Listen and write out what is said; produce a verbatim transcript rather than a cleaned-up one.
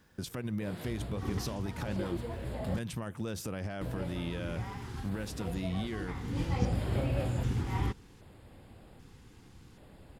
has friended me on Facebook and saw the kind of benchmark list that I have for the uh, rest of the year.